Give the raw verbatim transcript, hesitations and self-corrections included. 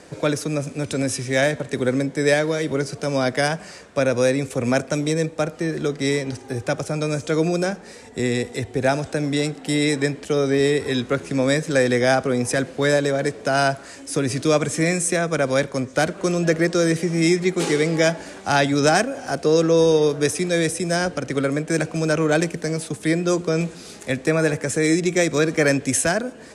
cuáles son nuestras necesidades, particularmente de agua, y por eso estamos acá para poder informar también en parte de lo que nos está pasando en nuestra comuna. Eh, esperamos también que dentro del próximo mes la delegada provincial pueda elevar esta solicitud a presidencia para poder contar con un decreto de déficit hídrico que venga a ayudar a todos los vecinos y vecinas, particularmente de las comunas rurales que están sufriendo con el tema de la escasez hídrica, y poder garantizar